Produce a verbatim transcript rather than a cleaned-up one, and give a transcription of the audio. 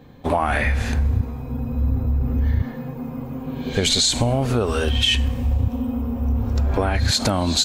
wife. There's a small village with a black stone